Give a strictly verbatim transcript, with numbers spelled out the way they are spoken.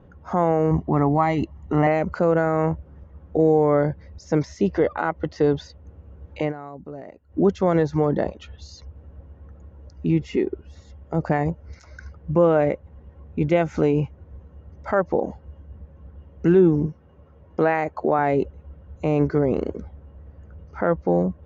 home with a white lab coat on, or some secret operatives in all black? Which one is more dangerous? You choose, okay? But you definitely purple, blue, black, white, and green. Purple,